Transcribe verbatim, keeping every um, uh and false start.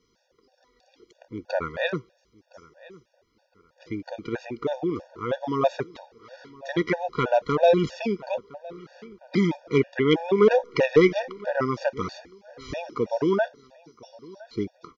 Carmen, cinco entre cinco es uno, a ver cómo lo acepto. Tienes que buscar la tabla del cinco, el primer número que llegue, pero no se pase. cinco por uno, cinco.